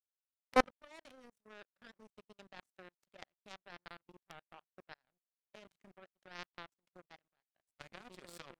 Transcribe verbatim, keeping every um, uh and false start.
Well, the plan is we're currently seeking investors to get a campground R V park off the ground and to convert the Draft House into a bed and breakfast. I got you. So